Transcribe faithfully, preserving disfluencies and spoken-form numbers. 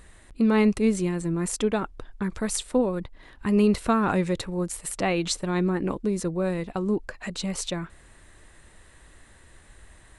In my enthusiasm, I stood up, I pressed forward, I leaned far over towards the stage that I might not lose a word, a look, a gesture.